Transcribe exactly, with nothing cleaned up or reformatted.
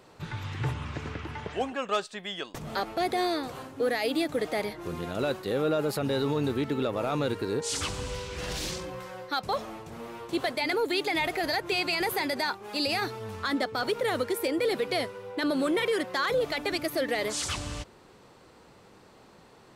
உங்கள் ராஜ் டிவியில் அப்பாதான் ஒரு ஐடியா கொடுத்தாரு. கொஞ்ச நாளா தேவையில்லாத சண்டை எதுவும் இந்த வீட்டுக்குள்ள வராம இருக்குது. அப்போ இப்ப தினமும் வீட்டுல நடக்கிறதெல்லாம் தேவையான சண்டை தான் இல்லையா? அந்த பவித்ராவுக்கு செந்தில விட்டு நம்ம முன்னாடி ஒரு தாலியை கட்ட வைக்க சொல்றாரு.